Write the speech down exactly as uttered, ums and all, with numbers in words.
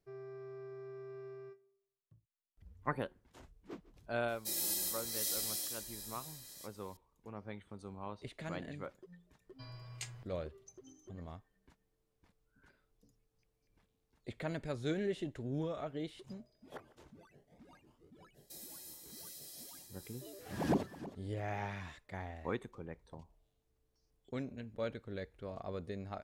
Okay. Ähm, wollen wir jetzt irgendwas Kreatives machen? Also, unabhängig von so einem Haus? Ich kann... Ich mein, ich in... Lol. Warte mal. Ich kann eine persönliche Truhe errichten. Wirklich? Ja, geil. Beutekollektor. Und einen Beutekollektor, aber den